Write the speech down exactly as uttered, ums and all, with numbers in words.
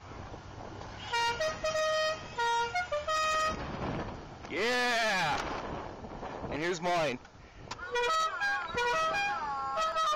Yeah! And here's mine.